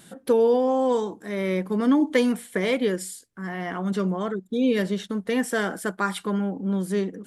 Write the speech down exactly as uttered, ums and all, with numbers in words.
Tô, é, como eu não tenho férias, é, onde eu moro aqui, a gente não tem essa, essa parte como nos